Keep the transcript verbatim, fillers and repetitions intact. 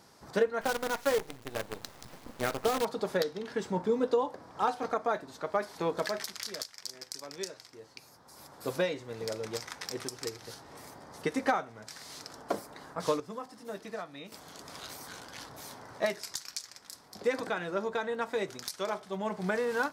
Αυτό πρέπει να κάνουμε ένα fading δηλαδή. Για να το κάνουμε αυτό το fading χρησιμοποιούμε το άσπρο καπάκι, το καπάκι, το καπάκι της σκίας, τη βαλβίδα της σκίας. Το base με λίγα λόγια, έτσι όπως λέγεται. Και τι κάνουμε. Ακολουθούμε αυτή την νοητή γραμμή. Έτσι. Τι έχω κάνει εδώ, έχω κάνει ένα fading. Τώρα αυτό το μόνο που μένει είναι να